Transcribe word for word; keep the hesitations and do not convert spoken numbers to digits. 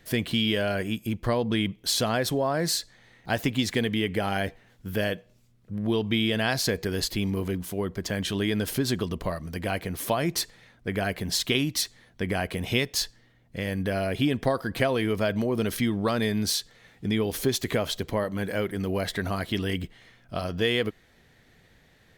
I think he, uh, he, he probably size-wise, I think he's going to be a guy that will be an asset to this team moving forward potentially in the physical department. The guy can fight, the guy can skate, the guy can hit, and uh, he and Parker Kelly, who have had more than a few run-ins in the old fisticuffs department out in the Western Hockey League, uh, they have